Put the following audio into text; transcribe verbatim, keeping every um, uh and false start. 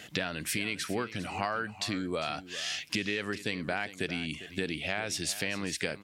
down in Phoenix, working hard to uh, get everything back that he that he has. His family's got